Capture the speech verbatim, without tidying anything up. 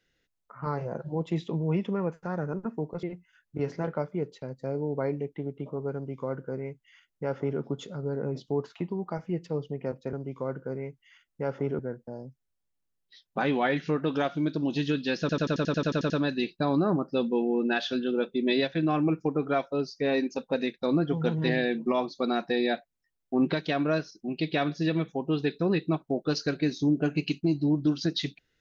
हाँ यार, वो चीज तो वही तो मैं बता रहा था ना, फोकस ये डी एस एल आर काफी अच्छा है, चाहे वो वाइल्ड एक्टिविटी को अगर हम रिकॉर्ड करें, या फिर कुछ अगर स्पोर्ट्स की, तो वो काफी अच्छा उसमें कैप्चर हम रिकॉर्ड करें या फिर करता है। भाई वाइल्ड फोटोग्राफी में तो मुझे जो जैसा सब, सब, सब, सब, सब, सब मैं देखता हूँ ना, मतलब वो नेशनल ज्योग्राफी में या फिर नॉर्मल फोटोग्राफर्स का इन सब का देखता हूँ ना, जो हम्म हम्म करते हम्म। हैं ब्लॉग्स बनाते हैं, या उनका कैमरा, उनके कैमरे से जब मैं फोटोज देखता हूँ ना, इतना फोकस करके जूम करके कितनी दूर दूर से छिप